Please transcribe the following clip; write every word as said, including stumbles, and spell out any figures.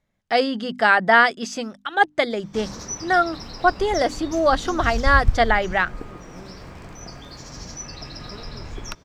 ꯑꯩꯒꯤ ꯀꯥꯗ ꯏꯁꯤꯡ ꯑꯃꯠꯇ ꯂꯩꯇꯦ! ꯅꯪ ꯍꯣꯇꯦꯜ ꯑꯁꯤꯕꯨ ꯑꯁꯨꯝꯍꯥꯏꯅ ꯆꯂꯥꯏꯕ꯭ꯔꯥ?